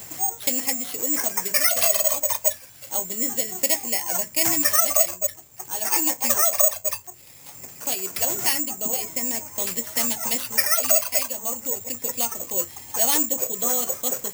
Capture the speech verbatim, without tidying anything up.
عشان محدش يقول لي طب بالنسبه للقط او بالنسبه للفراخ، لا بتكلم عامه على كل الطيور. طيب لو انت عندك بواقي سمك، تنظيف سمك، مشوي، اي حاجه برضو قلت لكم اطلعوا حطوها. لو عندك خضار، فص